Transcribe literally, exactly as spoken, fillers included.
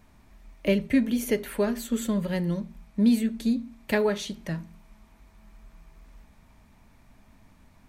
Elle publie cette fois sous son vrai nom, Mizuki Kawashita.